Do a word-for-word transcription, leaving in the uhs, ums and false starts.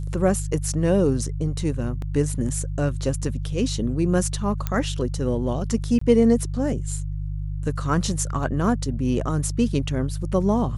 thrusts its nose into the business of justification, we must talk harshly to the law to keep it in its place. The conscience ought not to be on speaking terms with the law.